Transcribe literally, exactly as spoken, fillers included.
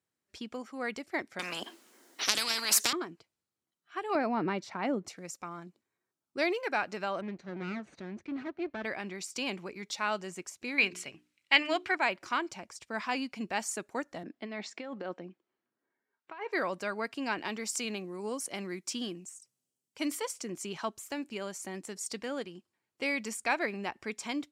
people who are different from me? How do I respond? How do I want my child to respond? Learning about developmental milestones can help you better understand what your child is experiencing and will provide context for how you can best support them in their skill building. Five-year-olds are working on understanding rules and routines. Consistency helps them feel a sense of stability. They're discovering that pretend